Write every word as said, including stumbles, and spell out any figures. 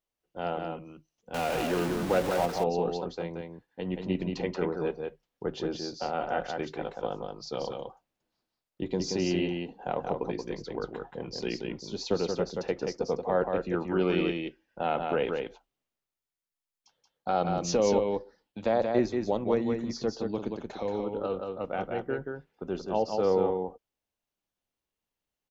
um, uh, your web console or something, and you can even tinker with it, which is uh, actually kind of fun. So you can see how a couple of these things work, and so you can just sort of start to take this stuff apart if you're really uh, brave. Um, so that, that is, is one way you can start to look at the code of, of AppMaker, but there's also